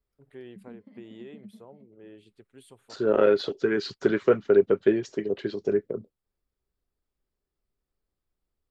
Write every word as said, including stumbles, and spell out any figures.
qu'il fallait payer, il me semble, mais j'étais plus sur Sur, Fortnite. euh, sur, télé, sur téléphone, fallait pas payer, c'était gratuit sur téléphone.